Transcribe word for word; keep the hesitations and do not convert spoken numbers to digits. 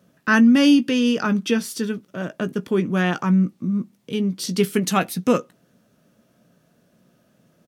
And maybe I'm just at, a, uh, at the point where I'm into different types of book.